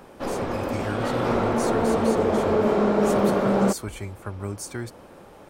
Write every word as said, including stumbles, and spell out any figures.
The Arizona Roadster Association, subsequently switching from Roadsters